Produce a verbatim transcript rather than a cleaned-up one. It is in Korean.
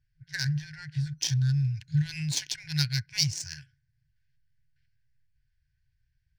이렇게 안주를 계속 주는 그런 술집 문화가 꽤 있어요.